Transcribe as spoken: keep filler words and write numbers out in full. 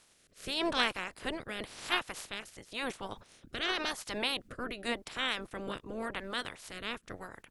Seemed like I couldn't run half as fast as usual, but I must have made pretty good time from what Mort and Mother said afterward.